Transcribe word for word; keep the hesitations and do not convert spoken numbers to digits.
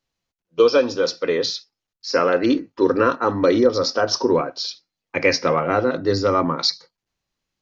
Dos anys després, Saladí tornà a envair els estats croats, aquesta vegada des de Damasc.